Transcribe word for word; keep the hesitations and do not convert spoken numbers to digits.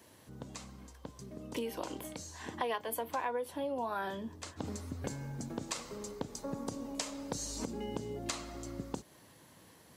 These ones. I got this at Forever twenty-one.